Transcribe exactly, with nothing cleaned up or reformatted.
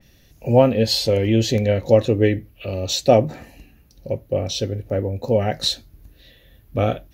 One is uh, using a quarter wave uh, stub of uh, seventy-five ohm coax, but